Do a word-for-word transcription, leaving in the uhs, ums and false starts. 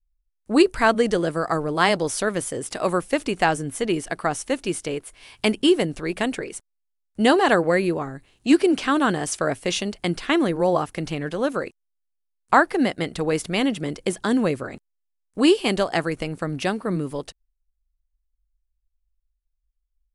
We proudly deliver our reliable services to over fifty thousand cities across fifty states and even three countries. No matter where you are, you can count on us for efficient and timely roll-off container delivery. Our commitment to waste management is unwavering. We handle everything from junk removal to